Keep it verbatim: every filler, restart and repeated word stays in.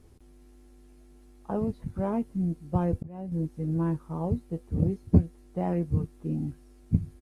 I was frightened by a presence in my house that whispered terrible things.